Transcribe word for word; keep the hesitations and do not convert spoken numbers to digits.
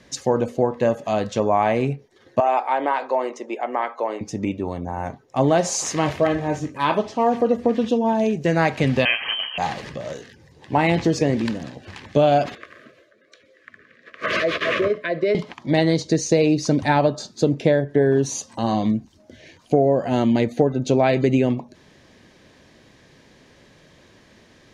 for the fourth of uh, July. But I'm not going to be. I'm not going to be doing that unless my friend has an avatar for the Fourth of July. Then I can do that. But my answer is going to be no. But I, I did. I did manage to save some avat- some characters um, for um, my Fourth of July video.